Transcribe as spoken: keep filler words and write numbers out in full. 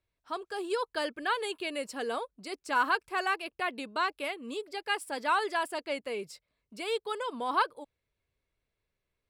हम कहियो कल्पना नहि कयने छलहुँ जे चाहक थैलाक एकटा डिब्बाकेँ नीक जकाँ सजाओल जा सकैत अछि जे ई कोनो महग उप